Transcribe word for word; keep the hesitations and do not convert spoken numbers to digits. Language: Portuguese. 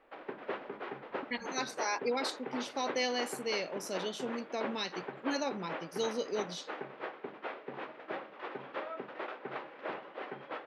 Não, lá está. Eu acho que o que lhes falta é L S D, ou seja, eles são muito dogmáticos. Não é dogmáticos, eles, eles